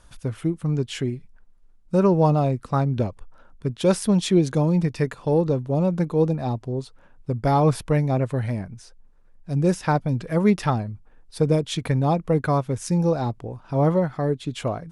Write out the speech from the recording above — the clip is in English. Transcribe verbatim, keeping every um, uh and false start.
the fruit from the tree. Little One-Eye climbed up, but just when she was going to take hold of one of the golden apples, the bough sprang out of her hands. And this happened every time, so that she could not break off a single apple, however hard she tried.